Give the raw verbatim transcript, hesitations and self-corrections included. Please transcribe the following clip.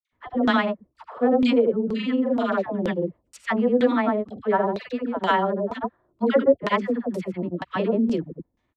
ഫലമായി ഹോമിന്റെ രൂപീകരണ വർഷങ്ങളിൽ സംഗീതമായ രാഷ്ട്രീയ കാലാവസ്ഥ മുഗൾ രാജസദസ്സിനെ വൈരം ചെയ്തു.